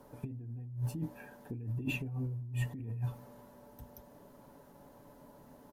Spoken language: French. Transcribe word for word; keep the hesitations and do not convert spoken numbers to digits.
est de même type que la déchirure musculaire.